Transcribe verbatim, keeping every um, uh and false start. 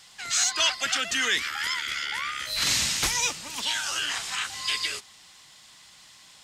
Stop what you're doing!